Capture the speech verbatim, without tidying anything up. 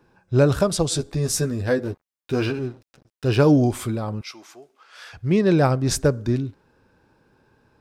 للخمسة وستين سنة هيدا التجوف اللي عم نشوفه. مين اللي عم يستبدل